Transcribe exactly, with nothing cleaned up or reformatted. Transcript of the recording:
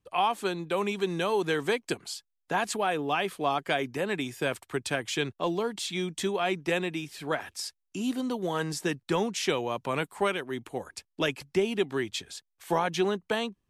often don't even know they're victims. That's why LifeLock Identity Theft Protection alerts you to identity threats, even the ones that don't show up on a credit report, like data breaches, fraudulent bank